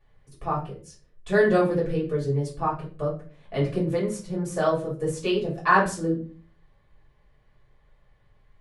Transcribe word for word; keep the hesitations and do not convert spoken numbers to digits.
pockets, turned over the papers in his pocketbook, and convinced himself of the state of absolute